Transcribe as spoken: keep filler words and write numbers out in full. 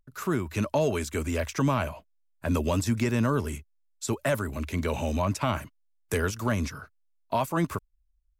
crew can always go the extra mile, and the ones who get in early so everyone can go home on time. There's Grainger, offering